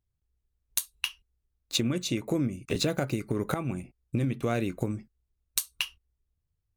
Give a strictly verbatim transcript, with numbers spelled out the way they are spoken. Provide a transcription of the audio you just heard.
Kimwe ky'ikumi eky'akakiikuru kamwe n'emitwaro ikumi.